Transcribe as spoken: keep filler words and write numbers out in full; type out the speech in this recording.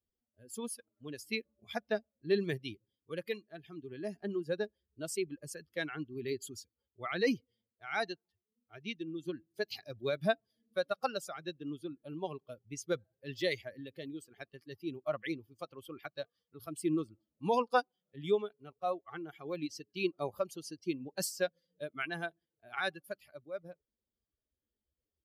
سوسه منستير وحتى للمهديه، ولكن الحمد لله انه زاد نصيب الاسد كان عند ولايه سوسه، وعليه اعاده عديد النزل فتح ابوابها، فتقلص عدد النزل المغلقه بسبب الجائحه اللي كان يوصل حتى ثلاثين وأربعين وفي فتره وصل حتى ل خمسين نزل مغلقه. اليوم نلقاو عندنا حوالي ستين او خمسة وستين مؤسسه معناها عادت فتح ابوابها